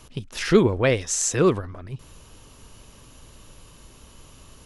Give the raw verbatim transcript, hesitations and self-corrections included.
He threw away his silver money.